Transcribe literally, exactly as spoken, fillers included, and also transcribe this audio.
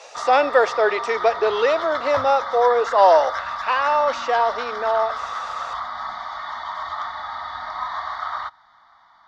Son, verse thirty-two, but delivered him up for us all. How shall he not